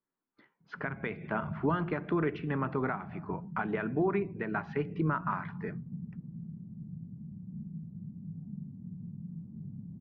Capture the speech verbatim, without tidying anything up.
Scarpetta fu anche attore cinematografico agli albori della settima arte.